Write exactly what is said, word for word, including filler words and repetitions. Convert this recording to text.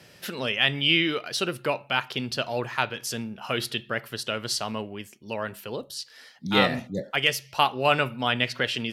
Definitely. And you sort of got back into old habits and hosted Breakfast over summer with Lauren Phillips. Yeah, um, yeah. I guess part one of my next question is,